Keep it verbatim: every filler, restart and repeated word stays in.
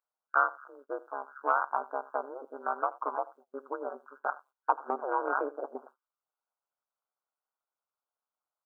ainsi de ton choix à ta famille et maintenant comment tu te débrouilles avec tout ça. Absolument.